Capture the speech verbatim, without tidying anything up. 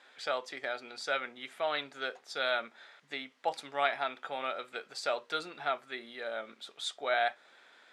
cell two thousand seven, you find that um, the bottom right hand corner of the, the cell doesn't have the um, sort of square